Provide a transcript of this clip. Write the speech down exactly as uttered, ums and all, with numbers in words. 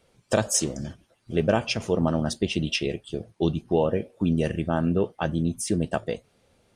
Trazione: le braccia formano una specie di cerchio, o di cuore, quindi arrivando ad inizio metà petto.